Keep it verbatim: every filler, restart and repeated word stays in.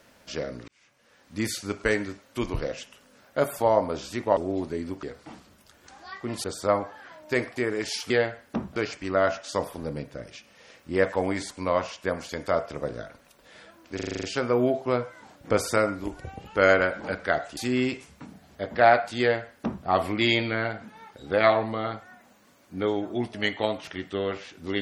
géneros. Disso depende tudo o resto. A fome, a desigualdade, a educação. A conhecimento tem que ter estes dois pilares que são fundamentais. E é com isso que nós temos tentado trabalhar. Deixando a U C L A, passando para a Cátia. Se a Cátia, a Avelina, a Delma, no último encontro de escritores de